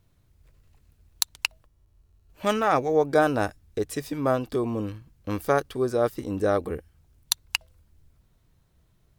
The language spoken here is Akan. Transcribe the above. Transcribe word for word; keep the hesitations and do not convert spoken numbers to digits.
Hɔn a wɔwɔ Ghana etsifi mantɔw mu no mmfa two dze afe ndzi agor.